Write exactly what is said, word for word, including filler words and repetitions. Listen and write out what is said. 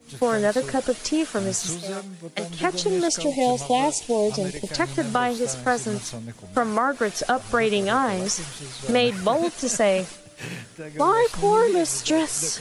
for another cup of tea for Missus Hale, and catching Mister Hale's last words and protected by his presence from Margaret's upbraiding eyes, made bold to say, "My poor mistress!"